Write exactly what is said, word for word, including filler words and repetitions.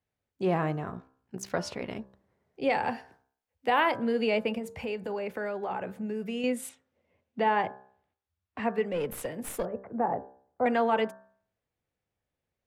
Yeah, I know. It's frustrating. Yeah. That movie, I think, has paved the way for a lot of movies that have been made since, like that, or in a lot of